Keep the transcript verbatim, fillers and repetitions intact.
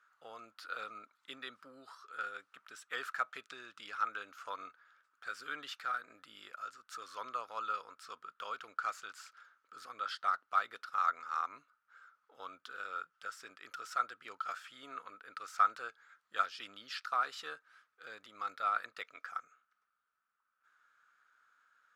Und ähm, in dem Buch äh, gibt es elf Kapitel, die handeln von Persönlichkeiten, die also zur Sonderrolle und zur Bedeutung Kassels besonders stark beigetragen haben. Und äh, das sind interessante Biografien und interessante ja, Geniestreiche, äh, die man da entdecken kann.